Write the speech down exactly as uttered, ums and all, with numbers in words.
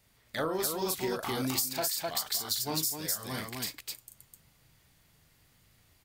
Arrows will appear on these text boxes once they are linked.